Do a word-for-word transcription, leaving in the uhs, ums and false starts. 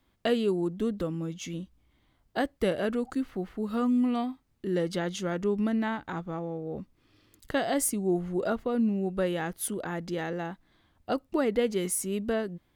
eye wòdo dɔmedzoe. Ete eɖokui ƒo ƒu heŋlɔ le dzadzraɖo me na aʋawɔwɔ. Ke esi wòʋu eƒe nuwo be yeatu aɖia la, ekpɔe ɖe dzesi be